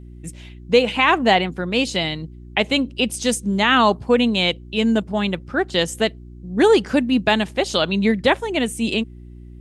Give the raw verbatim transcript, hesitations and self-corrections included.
They have that information. I think it's just now putting it in the point of purchase that really could be beneficial. I mean, you're definitely going to see